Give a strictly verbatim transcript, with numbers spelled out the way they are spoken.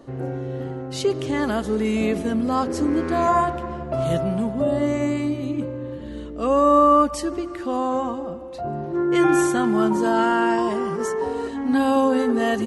She cannot leave them locked in the dark, hidden away. Oh, to be caught in someone's eyes, knowing that